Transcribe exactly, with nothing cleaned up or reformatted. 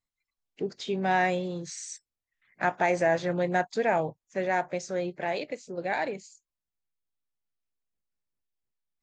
curtir mais a paisagem muito natural. Você já pensou em ir para aí, para esses lugares?